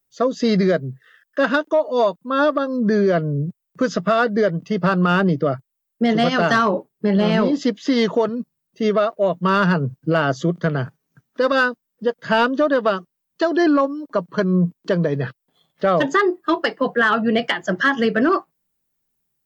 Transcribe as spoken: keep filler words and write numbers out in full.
เศร้าสี่เดือนก็ฮักก็ออกมาบางเดือนพฤษภาเดือนที่ผ่านมานี่ตัวแม่นแล้วเจ้าแม่นแล้วมีสิบสี่คนที่ว่าออกมาหั่นล่าสุดหั่นน่ะแต่ว่าอยากถามเจ้าได้ว่าเจ้าได้ล้มกับเพิ่นจังได๋เนี่ยเจ้าคันซั่นเฮาไปพบลาวอยู่ในการสัมภาษณ์เลยบ่เนาะ